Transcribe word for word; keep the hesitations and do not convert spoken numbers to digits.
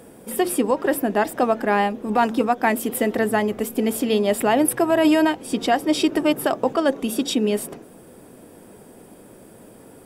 Со всего Краснодарского края. В банке вакансий Центра занятости населения Славянского района сейчас насчитывается около тысячи мест.